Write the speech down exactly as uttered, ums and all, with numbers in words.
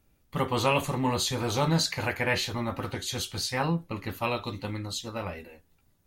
Proposar la formulació de zones que requereixen una protecció especial pel que fa a la contaminació de l'aire.